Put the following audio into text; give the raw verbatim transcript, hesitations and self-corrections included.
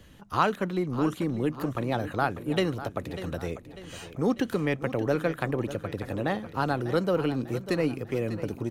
ஆழ்கடலில் மூழ்கி மீட்கும் பணியாளர்களால் இடைநிறுத்தப்பட்டிருக்கின்றது. நூற்றுக்கும் மேற்பட்ட உடல்கள் கண்டுபிடிக்கப்பட்டிருக்கின்றன. ஆனால் இறந்தவர்களின் எத்தனை பேர் என்பது குறித்து